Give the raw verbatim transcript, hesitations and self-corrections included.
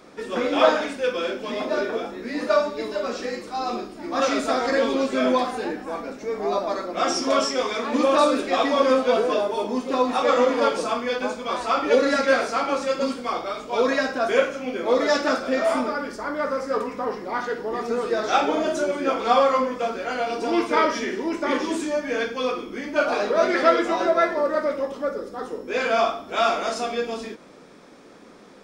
ვის დაუკითხება შეიწყალა მაშინ საკრებულოზე მოახსენებ მაგას ჩვენ ვილაპარაკობთ რა შუაშია ვერ რუსთავის კეთილდღეობა რუსთავის კეთილდღეობა სამი ათასი გმა სამი ათასი გმა ორი ათას ექვსი სამი ათასია რუსთავში ნახეთ მონაცემები რა მონაცემები და მრავალ დადე რა რაღაცა რუსთავში რუსთავში რუსიებია ეგ ყველა ვინ დადე ვერი ხელისუფლება იყო ორი ათას თოთხმეტ წელს კაცო მე რა რა რა სამი ათასი